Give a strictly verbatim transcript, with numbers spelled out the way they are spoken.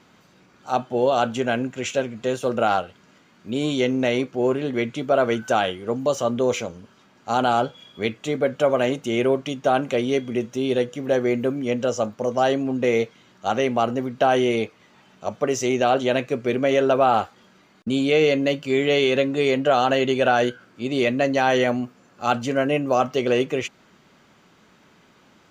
அப்போது அர்ஜுனன் கிருஷ்ணர்கிட்டே சொல்கிறார், நீ என்னை போரில் வெற்றி பெற வைத்தாய், ரொம்ப சந்தோஷம். ஆனால் வெற்றி பெற்றவனை தேரோட்டித்தான் கையை பிடித்து இறக்கிவிட வேண்டும் என்ற சம்பிரதாயம் உண்டே, அதை மறந்துவிட்டாயே. அப்படி செய்தால் எனக்கு பெருமையல்லவா? நீயே என்னை கீழே இறங்கு என்று ஆணையிடுகிறாய். இது என்ன நியாயம்? அர்ஜுனனின் வார்த்தைகளை கிருஷ்ண